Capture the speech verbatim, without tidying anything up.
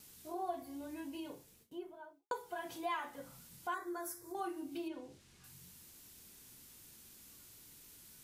Родину любил и врагов проклятых под Москвою бил.